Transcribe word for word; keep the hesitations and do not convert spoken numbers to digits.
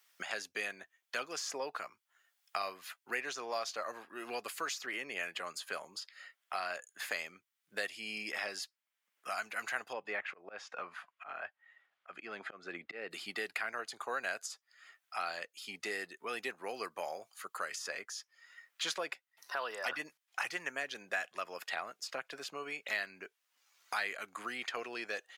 has been Douglas Slocum of Raiders of the Lost Ark, well, the first three Indiana Jones films uh, fame, that he has, I'm, I'm trying to pull up the actual list of uh, of Ealing films that he did. He did Kind Hearts and Coronets. Uh, he did, well, he did Rollerball, for Christ's sakes. Just like, hell yeah. I didn't, I didn't imagine that level of talent stuck to this movie, and I agree totally that